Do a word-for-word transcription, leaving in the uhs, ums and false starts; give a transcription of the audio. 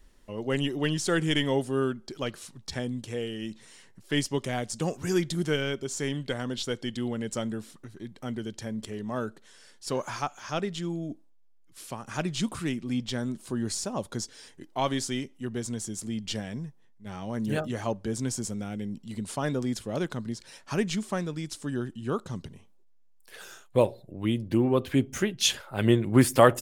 When you when you start hitting over like ten K, Facebook ads don't really do the, the same damage that they do when it's under under the ten K mark. So how how did you find, how did you create lead gen for yourself? Because obviously your business is lead gen now, and you yeah. you help businesses in that, and you can find the leads for other companies. How did you find the leads for your your company? Well, we do what we preach. I mean, we started